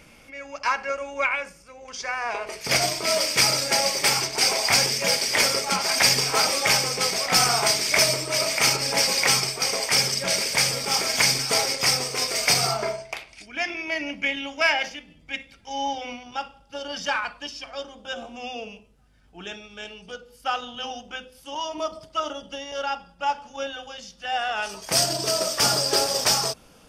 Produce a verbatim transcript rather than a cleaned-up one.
وقدر وعز وشان ولمن بالواجب بتقوم ما بترجع تشعر بهموم، ولمن بتصلي وبتصوم بترضي ربك والوجدان.